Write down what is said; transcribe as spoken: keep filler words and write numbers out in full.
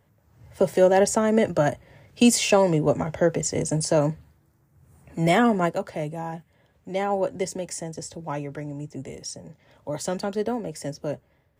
fulfill that assignment, but he's shown me what my purpose is. And so now I'm like, okay, God, now what this makes sense as to why you're bringing me through this. And, or sometimes it don't make sense, but